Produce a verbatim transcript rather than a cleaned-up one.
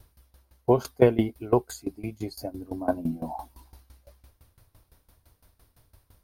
Poste li loksidiĝis en Rumanio.